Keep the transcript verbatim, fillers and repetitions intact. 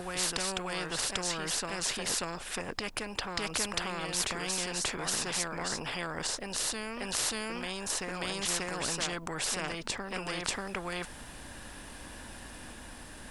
away the, stow away the stores as he saw fit. Dick and Tom, Dick and Tom sprang in to assist Martin Harris, and soon, and soon, the mainsail, mainsail and jib were set, and they turned and away. They turned away